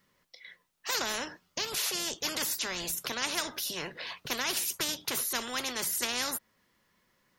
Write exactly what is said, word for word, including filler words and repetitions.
Hello, N C Industries. Can I help you? Can I speak to someone in the sales?